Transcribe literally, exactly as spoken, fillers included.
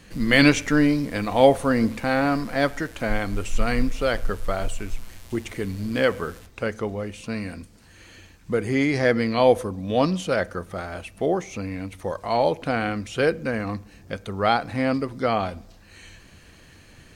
ministering and offering time after time the same sacrifices which can never take away sin. But he, having offered one sacrifice for sins for all time, sat down at the right hand of God,